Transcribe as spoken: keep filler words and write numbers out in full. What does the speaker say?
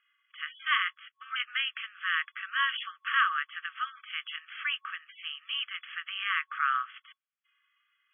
To set, or it may convert commercial power to the voltage and frequency needed for the aircraft.